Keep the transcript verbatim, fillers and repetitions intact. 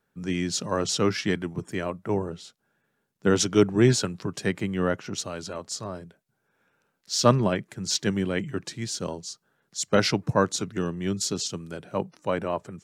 these are associated with the outdoors. There is a good reason for taking your exercise outside. Sunlight can stimulate your T cells, special parts of your immune system that help fight off infections.